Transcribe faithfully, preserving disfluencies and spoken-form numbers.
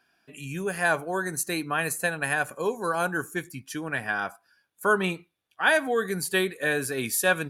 You have Oregon State minus ten and a half, over under fifty-two and a half. For me, I have Oregon State as a seven